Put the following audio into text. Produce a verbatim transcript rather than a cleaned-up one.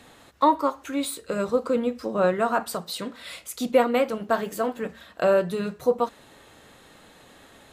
encore plus euh, reconnus pour euh, leur absorption, ce qui permet donc par exemple euh, de proportionner